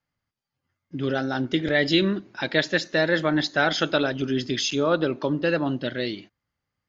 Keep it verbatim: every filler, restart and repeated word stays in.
Durant l'Antic Règim, aquestes terres van estar sota la jurisdicció del comte de Monterrei.